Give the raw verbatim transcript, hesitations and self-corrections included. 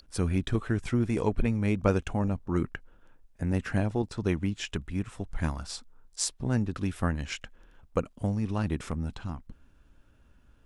So he took her through the opening made by the torn-up root, and they traveled till they reached a beautiful palace, splendidly furnished, but only lighted from the top.